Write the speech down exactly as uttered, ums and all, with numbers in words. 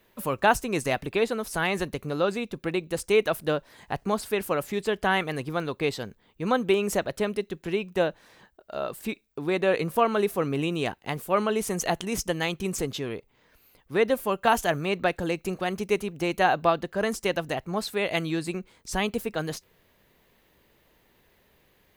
Forecasting is the application of science and technology to predict the state of the atmosphere for a future time and a given location. Human beings have attempted to predict the uh, weather informally for millennia and formally since at least the nineteenth century. Weather forecasts are made by collecting quantitative data about the current state of the atmosphere and using scientific understanding.